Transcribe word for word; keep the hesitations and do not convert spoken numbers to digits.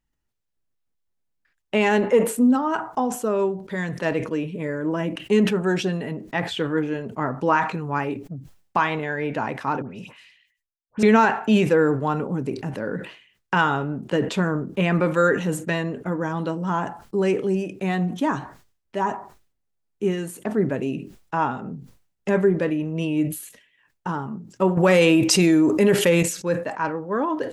And it's not also parenthetically here, like introversion and extroversion are black and white binary dichotomy. You're not either one or the other. Um, the term ambivert has been around a lot lately. And yeah, that is everybody. Um, everybody needs um, a way to interface with the outer world